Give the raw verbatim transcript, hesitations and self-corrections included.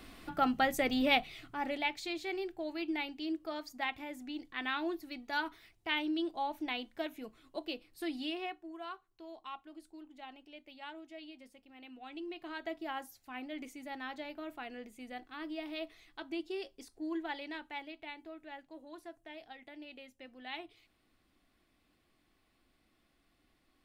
compulsory है. A relaxation in COVID nineteen curves that has been announced with the timing of night curfew. Okay, सो ये है पूरा. तो आप लोग स्कूल जाने के लिए तैयार हो जाइए. जैसे कि मैंने मॉर्निंग में कहा था कि आज फाइनल डिसीजन आ जाएगा और फाइनल डिसीजन आ गया है. अब देखिए स्कूल वाले ना पहले टेंथ और ट्वेल्थ को हो सकता है अल्टरनेट डेज पे बुलाएं,